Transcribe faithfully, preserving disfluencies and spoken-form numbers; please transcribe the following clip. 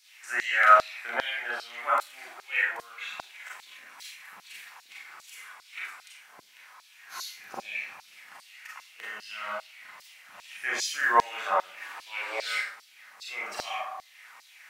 the, uh, the mechanism, you want to see the way it works. Okay. There's, uh, there's three rollers on it. One here, two on the top.